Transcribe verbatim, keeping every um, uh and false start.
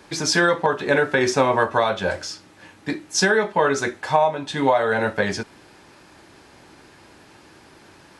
Use the serial port to interface some of our projects. The serial port is a common two wire interface.